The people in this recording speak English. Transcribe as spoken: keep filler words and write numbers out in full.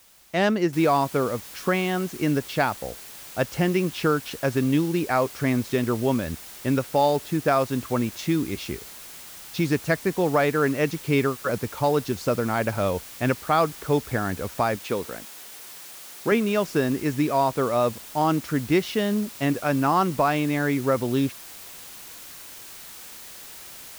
M is the author of Trans in the Chapel, Attending Church as a Newly Out Transgender Woman in the fall two thousand twenty-two issue. She's a technical writer and educator at the College of Southern Idaho and a proud co-parent of five children. Ray Nielsen is the author of On Tradition and a Non-Binary Revolution.